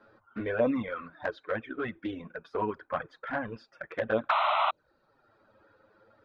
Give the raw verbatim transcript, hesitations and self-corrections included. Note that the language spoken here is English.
Millennium has gradually been absorbed by its parent Takeda.